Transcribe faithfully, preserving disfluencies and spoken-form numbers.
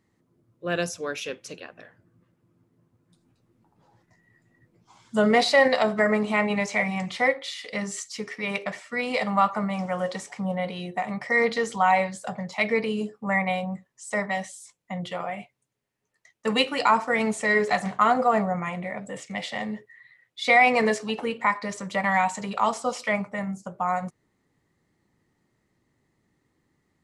Let us worship together. The mission of Birmingham Unitarian Church is to create a free and welcoming religious community that encourages lives of integrity, learning, service, and joy. The weekly offering serves as an ongoing reminder of this mission. Sharing in this weekly practice of generosity also strengthens the bonds